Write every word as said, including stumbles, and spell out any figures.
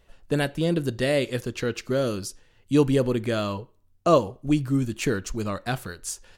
then at the end of the day, if the church grows, you'll be able to go, oh, we grew the church with our efforts.